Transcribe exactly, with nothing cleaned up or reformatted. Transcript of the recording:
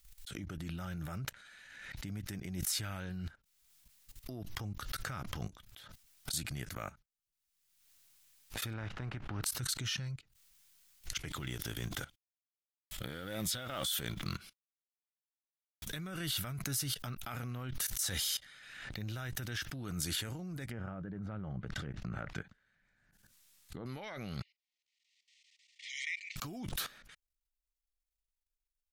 so über die Leinwand, die mit den Initialen O K signiert war. »Vielleicht ein Geburtstagsgeschenk?« spekulierte Winter. »Wir werden's herausfinden.« Emmerich wandte sich an Arnold Zech, den Leiter der Spurensicherung, der gerade den Salon betreten hatte. »Guten Morgen.« »Gut.